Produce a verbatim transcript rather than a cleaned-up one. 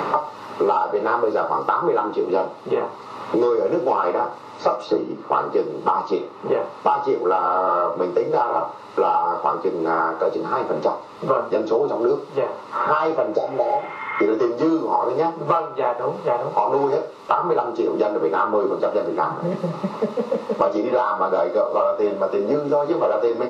là Việt Nam bây giờ khoảng tám mươi lăm triệu dân. Yeah. Người ở nước ngoài đó xấp xỉ khoảng chừng ba triệu. Yeah. ba triệu là mình tính ra là, là khoảng chừng cỡ chừng hai phần trăm vâng. dân số trong nước. Yeah. hai phần trăm đó thì là tiền dư của họ thôi nhé. Vâng, dạ đúng, dạ đúng. Họ nuôi hết tám mươi lăm triệu dân ở Việt Nam, mười phần trăm dân Việt Nam. Mà chỉ đi làm mà đợi gọi là tiền mà tiền dư thôi chứ không phải là tiền mình